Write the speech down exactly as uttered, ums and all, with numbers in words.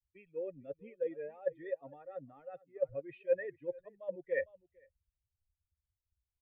Loan નથી લઈ રહ્યા જે અમારા નાણાકીય ભવિષ્યને જોખમમાં મૂકે.